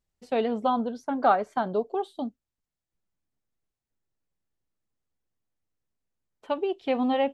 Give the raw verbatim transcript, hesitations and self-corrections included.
Söyle, hızlandırırsan gayet sen de okursun. Tabii ki bunlar hep